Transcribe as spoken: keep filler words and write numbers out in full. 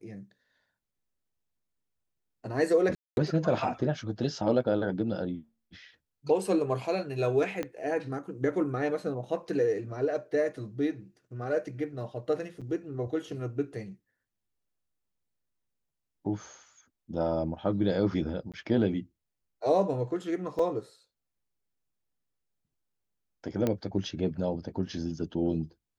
يعني انا عايز اقول لك بس انت مرحله، لحقتني عشان كنت لسه هقول لك قال لك الجبنه قريش. بوصل لمرحله ان لو واحد قاعد معاكم بياكل معايا مثلا وحط ال- المعلقه بتاعه البيض في معلقه الجبنه وحطها تاني في البيض، ما باكلش من البيض تاني. اوف، ده مرحله كبيره قوي، ده مشكله دي. اه ما باكلش جبنه خالص. انت كده ما بتاكلش جبنه وما بتاكلش زيت زيتون.